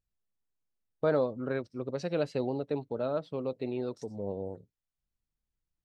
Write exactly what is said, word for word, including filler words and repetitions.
Bueno, re- lo que pasa es que la segunda temporada solo ha tenido como